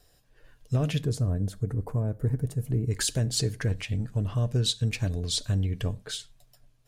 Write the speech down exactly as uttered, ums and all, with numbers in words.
Larger designs would require prohibitively expensive dredging on harbours and channels and new docks.